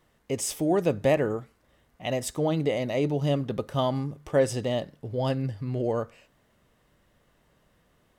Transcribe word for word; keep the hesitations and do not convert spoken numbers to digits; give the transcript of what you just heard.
It's for the better, and it's going to enable him to become president one more